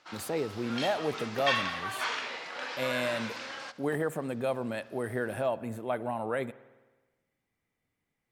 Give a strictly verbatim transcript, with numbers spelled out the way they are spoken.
to say is we met with the governors, and we're here from the government, we're here to help. And he's like Ronald Reagan.